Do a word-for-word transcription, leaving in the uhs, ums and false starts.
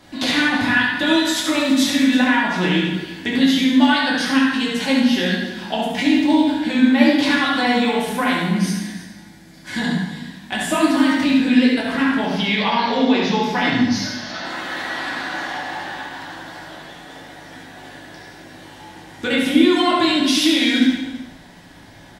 Camp out, don't scream too loudly, because you might attract the attention of people who make out they're your friends. And sometimes people who lick the crap off you aren't always your friends. But if you are being chewed